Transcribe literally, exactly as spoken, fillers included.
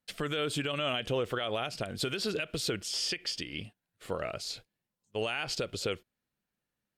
for those who don't know, and I totally forgot last time. So this is episode sixty for us. The last episode